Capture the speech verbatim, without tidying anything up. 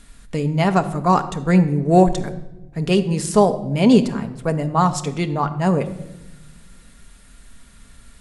They never forgot to bring me water, and gave me salt many times when their master did not know it.